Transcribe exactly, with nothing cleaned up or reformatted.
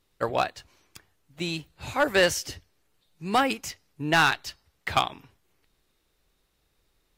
or what? The harvest might not come.